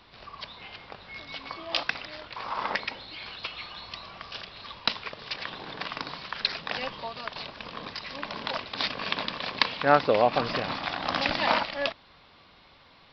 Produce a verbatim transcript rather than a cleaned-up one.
让他手要放下。放下。